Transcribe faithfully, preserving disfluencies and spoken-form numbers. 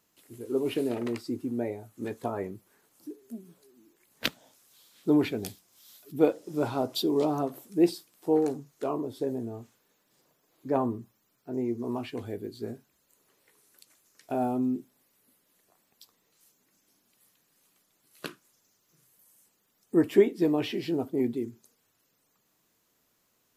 לא משנה, אני עשיתי מאה, מאתיים, לא משנה. והצורה, this full Dharma seminar, גם אני ממש אוהב את זה. Um, retreat זה משהו שאנחנו יודעים.